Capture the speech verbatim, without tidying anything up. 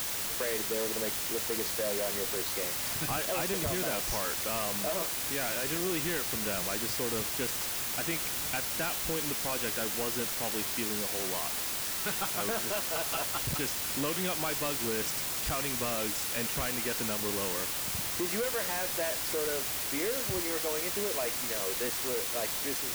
afraid they were going to make the biggest failure on your first game. I, I didn't hear that part. Um, oh. Yeah, I didn't really hear it from them. I just sort of just, I think at that point in the project, I wasn't probably feeling a whole lot. I was just, just loading up my bug list, counting bugs, and trying to get the number lower. Did you ever have that sort of fear when you were going into it? Like, you know, this was like this is